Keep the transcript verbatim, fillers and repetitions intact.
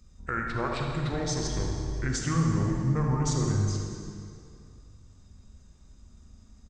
A traction control system, a steering wheel, memory settings.